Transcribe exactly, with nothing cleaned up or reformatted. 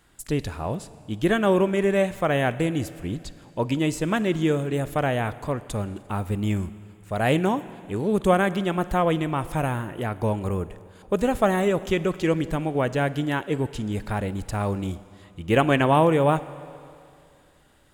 State House ingira na urumirire bara ya Dennis Street o nginya icemanirio ria bara ya Colton Avenue. Bara ino igugutwara nginya matawa-ini ma bara ya Ngong Road. Uthira bara iyo kindu kilomita mugwanja nginya igukinyie Karen Town. Ingira mwena wa urio wa